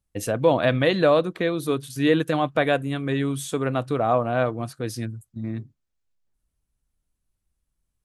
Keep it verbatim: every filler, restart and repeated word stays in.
Esse é bom, é melhor do que os outros. E ele tem uma pegadinha meio sobrenatural, né? Algumas coisinhas assim.